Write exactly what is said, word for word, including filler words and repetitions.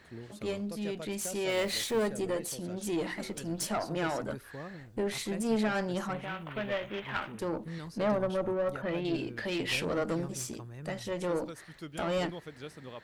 编剧这些设计的情节还是挺巧妙的，就实际上你好像困在机场就没有那么多可以可以说的东西，但是就导演